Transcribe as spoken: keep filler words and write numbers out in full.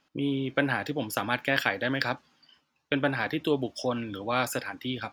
มีปัญหาที่ผมสามารถแก้ไขได้ไหมครับเป็นปัญหาที่ตัวบุคคลหรือว่าสถานที่ครับ